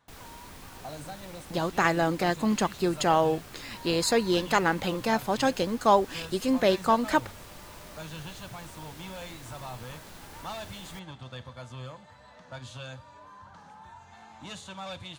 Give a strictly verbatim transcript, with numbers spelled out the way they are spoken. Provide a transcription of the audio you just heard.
有大量嘅工作要做，而雖然格蘭平嘅火災警告已經被降級，